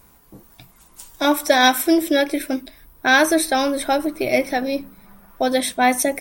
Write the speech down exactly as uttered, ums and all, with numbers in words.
Auf der A fünf nördlich von Basel stauen sich häufig die Lkw vor der Schweizer Grenze.